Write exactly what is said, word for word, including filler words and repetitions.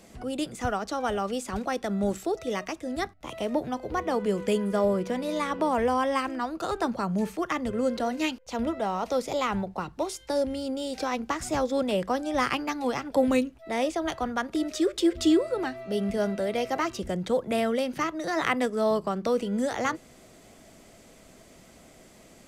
Quy định sau đó cho vào lò vi sóng quay tầm một phút thì là cách thứ nhất. Tại cái bụng nó cũng bắt đầu biểu tình rồi, cho nên là bỏ lò làm nóng cỡ tầm khoảng một phút ăn được luôn cho nhanh. Trong lúc đó tôi sẽ làm một quả poster mini cho anh Park Seo Joon để coi như là anh đang ngồi ăn cùng mình. Đấy, xong lại còn bắn tim chiếu chiếu chiếu cơ mà. Bình thường tới đây các bác chỉ cần trộn đều lên phát nữa là ăn được rồi, còn tôi thì ngựa lắm.